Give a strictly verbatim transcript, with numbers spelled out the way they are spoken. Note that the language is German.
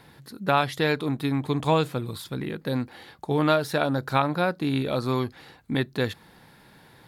darstellt und den Kontrollverlust verliert. Denn Corona ist ja eine Krankheit, die also mit der